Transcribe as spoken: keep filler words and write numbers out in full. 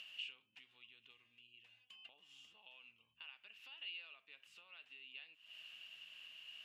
Giobbi, voglio dormire. Ho sonno. Allora, per fare io la piazzola di Young